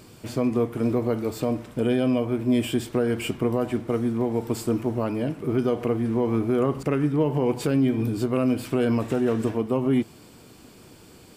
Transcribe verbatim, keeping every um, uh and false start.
Sądu Okręgowego Sąd Rejonowy w niniejszej sprawie przeprowadził prawidłowo postępowanie, wydał prawidłowy wyrok, prawidłowo ocenił zebrany w sprawie materiał dowodowy.